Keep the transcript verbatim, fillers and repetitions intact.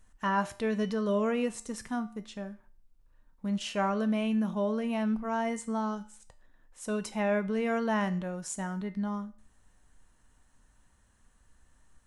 After the dolorous discomfiture, when Charlemagne the holy emprise lost, so terribly Orlando sounded not.